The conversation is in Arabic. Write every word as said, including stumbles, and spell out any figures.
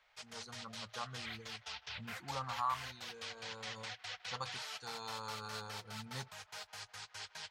لازم لما تعمل لما تقول انا هعمل شبكة نت